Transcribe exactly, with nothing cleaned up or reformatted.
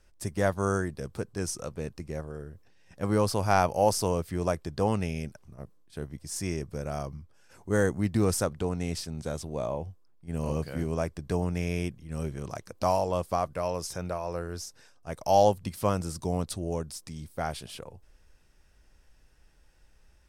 together to put this event together. And we also have, also, if you would like to donate, I'm not sure if you can see it, but um, where we do accept donations as well. You know, okay. if you would like to donate, you know, if you're like a dollar, five dollars, ten dollars, like all of the funds is going towards the fashion show.